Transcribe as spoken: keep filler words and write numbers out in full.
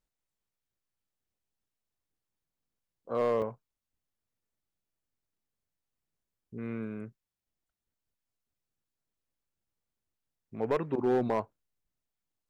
اه. امم. ما برضه روما.